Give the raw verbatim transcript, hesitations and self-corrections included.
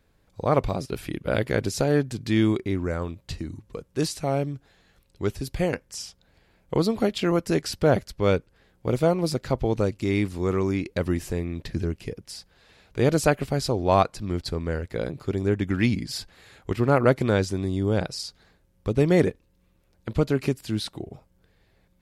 a lot of positive feedback, I decided to do a round two, but this time with his parents. I wasn't quite sure what to expect, but what I found was a couple that gave literally everything to their kids. They had to sacrifice a lot to move to America, including their degrees, which were not recognized in the U S, but they made it and put their kids through school.